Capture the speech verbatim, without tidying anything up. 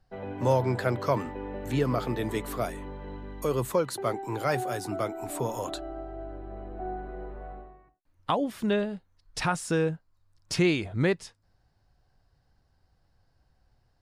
Morgen kann kommen. Wir machen den Weg frei. Eure Volksbanken, Raiffeisenbanken vor Ort. Auf eine Tasse Tee mit